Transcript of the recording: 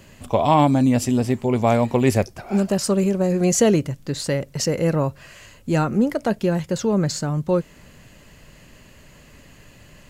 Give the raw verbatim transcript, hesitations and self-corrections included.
Onko aamen ja sillä sipuli vai onko lisättävää? No tässä oli hirveän hyvin selitetty se, se ero. Ja minkä takia ehkä Suomessa on poik-